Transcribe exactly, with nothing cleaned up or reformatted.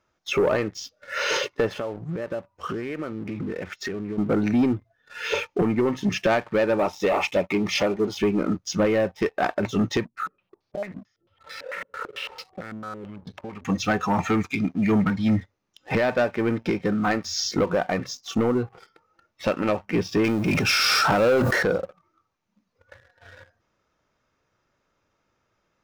zwei eins. Das war Werder Bremen gegen den F C Union Berlin. Union sind stark, Werder war sehr stark gegen Schalke, deswegen ein Zweier, also ein Tipp. Ähm, die Quote von zwei Komma fünf gegen Union Berlin. Hertha gewinnt gegen Mainz locker eins zu null. Das hat man auch gesehen gegen Schalke.